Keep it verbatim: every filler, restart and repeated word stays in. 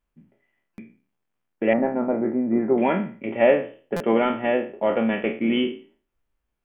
random number between zero to one, it has the program has automatically